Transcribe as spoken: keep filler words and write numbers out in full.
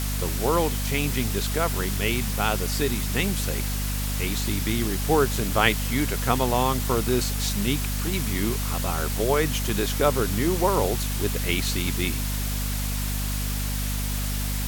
the world-changing discovery made by the city's namesake. A C B Reports invites you to come along for this sneak preview of our voyage to discover new worlds with A C B.